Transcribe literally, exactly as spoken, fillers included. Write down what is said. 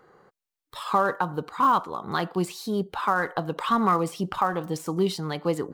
part of the problem? Like, was he part of the problem or was he part of the solution? Like, was it